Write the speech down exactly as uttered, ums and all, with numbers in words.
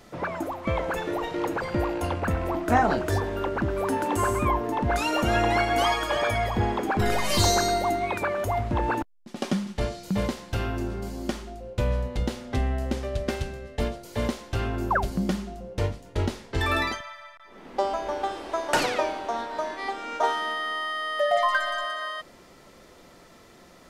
Balance.